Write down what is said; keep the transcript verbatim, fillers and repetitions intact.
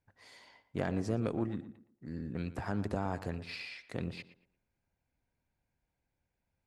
يعني زي ما اقول الامتحان بتاعها كانش كانش